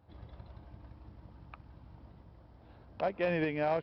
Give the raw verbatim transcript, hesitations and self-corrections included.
Like anything else,